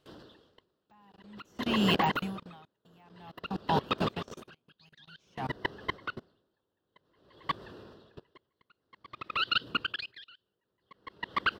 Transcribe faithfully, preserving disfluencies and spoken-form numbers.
Barn tri a diwrnod i annog pobl i gofrestru i bleidleisio.